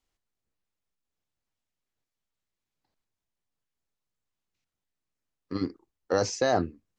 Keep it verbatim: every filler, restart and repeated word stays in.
م- رسام.